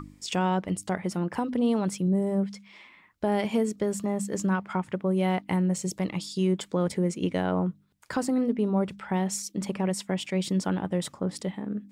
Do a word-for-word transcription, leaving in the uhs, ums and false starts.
his job and start his own company once he moved, but his business is not profitable yet, and this has been a huge blow to his ego, causing him to be more depressed and take out his frustrations on others close to him.